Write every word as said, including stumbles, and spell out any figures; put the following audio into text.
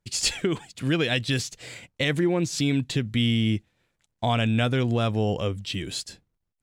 Really, I just, everyone seemed to be on another level of juiced.